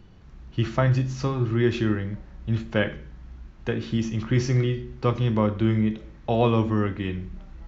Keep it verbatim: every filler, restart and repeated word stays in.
he finds it so reassuring in fact that he is increasingly talking about doing it all over again